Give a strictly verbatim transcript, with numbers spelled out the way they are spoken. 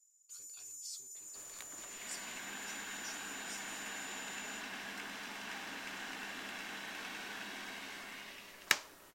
tritt einem so